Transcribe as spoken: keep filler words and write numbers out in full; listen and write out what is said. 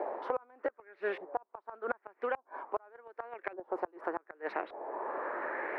solamente porque se les está pasando una factura por haber votado alcaldes socialistas y alcaldesas.